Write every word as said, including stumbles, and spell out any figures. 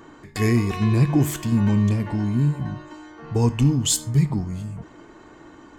غیر نگفتیم و نگوییم با دوست بگوییم.